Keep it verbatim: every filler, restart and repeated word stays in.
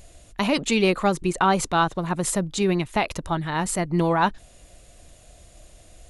"I hope Julia Crosby's ice bath will have a subduing effect upon her," said Nora.